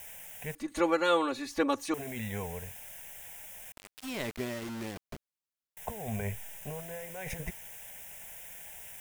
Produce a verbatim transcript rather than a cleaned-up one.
che ti troverà una sistemazione migliore. Chi è che è in... Come? Non ne hai mai sentito?